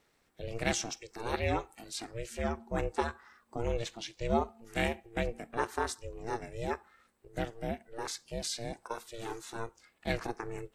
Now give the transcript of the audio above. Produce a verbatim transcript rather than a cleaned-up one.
El ingreso hospitalario, el servicio cuenta con un dispositivo de veinte plazas de unidad de día, desde las que se afianza el tratamiento